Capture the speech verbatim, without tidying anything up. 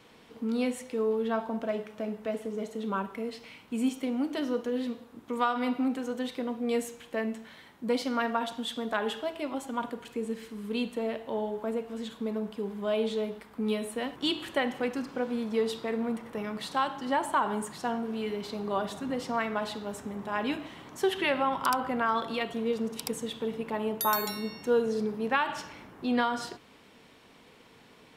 Conheço, que eu já comprei, que tenho peças destas marcas. Existem muitas outras, provavelmente muitas outras que eu não conheço, portanto deixem lá em baixo nos comentários qual é que é a vossa marca portuguesa favorita ou quais é que vocês recomendam que eu veja, que conheça. E portanto foi tudo para o vídeo de hoje, espero muito que tenham gostado. Já sabem, se gostaram do vídeo deixem gosto, deixem lá em baixo o vosso comentário, subscrevam ao canal e ativem as notificações para ficarem a par de todas as novidades e nós